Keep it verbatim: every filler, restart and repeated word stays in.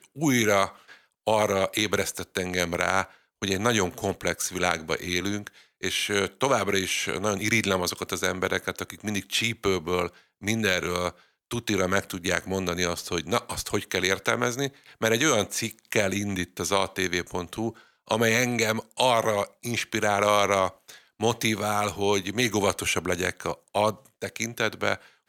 újra arra ébresztett engem rá, hogy egy nagyon komplex világban élünk, és továbbra is nagyon irigylem azokat az embereket, akik mindig csípőből, mindenről tutira meg tudják mondani azt, hogy na, azt hogy kell értelmezni, mert egy olyan cikkkel indít az a té vé pont hú, amely engem arra inspirál, arra motivál, hogy még óvatosabb legyek a tekintetbe,